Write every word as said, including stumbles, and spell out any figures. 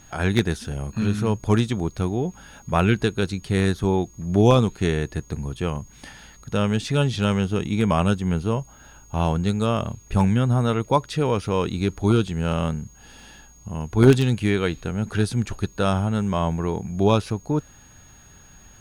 알게 됐어요. 그래서 음. 버리지 못하고 마를 때까지 계속 모아놓게 됐던 거죠. 그다음에 시간이 지나면서 이게 많아지면서 아 언젠가 벽면 하나를 꽉 채워서 이게 보여지면 어, 보여지는 기회가 있다면 그랬으면 좋겠다 하는 마음으로 모았었고